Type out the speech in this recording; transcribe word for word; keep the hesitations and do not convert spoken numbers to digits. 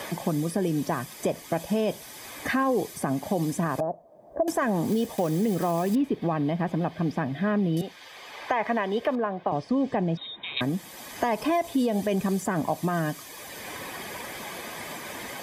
คนมุสลิมจากเจ็ดประเทศเข้าสังคมสหรัฐคำสั่งมีผลหนึ่งร้อยยี่สิบวันนะคะสำหรับคำสั่งห้ามนี้แต่ขณะนี้กำลังต่อสู้กันในศาลแต่แค่เพียงเป็นคำสั่งออกมา